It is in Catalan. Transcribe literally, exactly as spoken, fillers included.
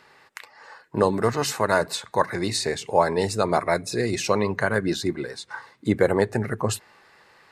Nombrosos forats, corredisses o anells d'amarratge hi són encara visibles i permeten reconstruir.